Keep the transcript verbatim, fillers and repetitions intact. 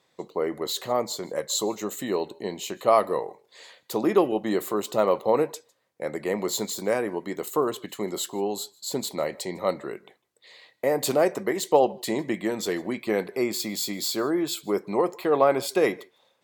will play Wisconsin at Soldier Field in Chicago. Toledo will be a first-time opponent, and the game with Cincinnati will be the first between the schools since nineteen hundred. And tonight, the baseball team begins a weekend A C C series with North Carolina State